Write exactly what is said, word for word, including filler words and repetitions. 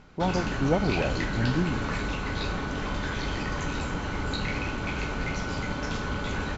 Right up the other way, indeed.